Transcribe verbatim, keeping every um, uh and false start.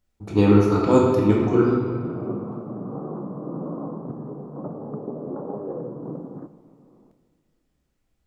ممكن يعملوا فهتقعد اليوم كله.